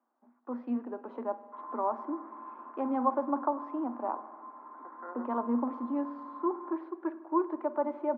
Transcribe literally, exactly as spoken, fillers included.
possível, que dá pra chegar próximo. E a minha avó fez uma calcinha pra ela. Uhum. Porque ela veio com um vestidinho super, super curto, que aparecia